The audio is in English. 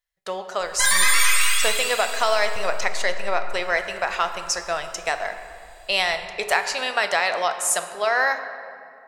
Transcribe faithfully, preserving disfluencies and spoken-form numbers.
dull color smoothie. So I think about color, I think about texture, I think about flavor, I think about how things are going together. And it's actually made my diet a lot simpler